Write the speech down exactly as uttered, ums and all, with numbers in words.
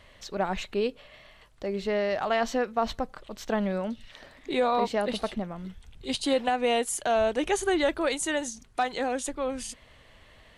z urážky. Takže, ale já se vás pak odstraňuju. Jo, takže já to ještě, pak nemám. Ještě jedna věc. Uh, teďka se tady dělá takový incident s, paň, uh, s takovou